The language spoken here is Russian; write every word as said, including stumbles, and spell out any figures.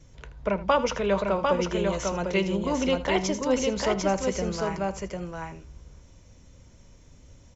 Прабабушка легкого поведения смотреть в гугле, качество семьсот двадцать онлайн.